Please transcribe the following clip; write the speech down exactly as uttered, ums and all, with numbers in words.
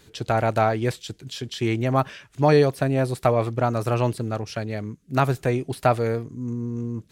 czy ta rada jest, czy, czy, czy jej nie ma. W mojej ocenie została wybrana z rażącym naruszeniem nawet tej ustawy